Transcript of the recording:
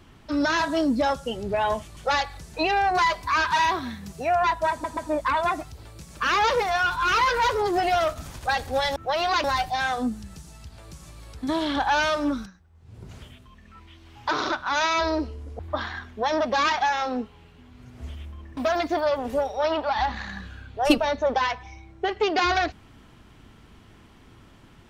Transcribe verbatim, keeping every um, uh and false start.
I'm not even joking, bro. Like you're like, uh, uh you're like, like, like, like I was, I was, I was watching this video like when, when you like, like, um, um, uh, um, when the guy, um, burned into the, when you like, when you burned into the guy, fifty dollars.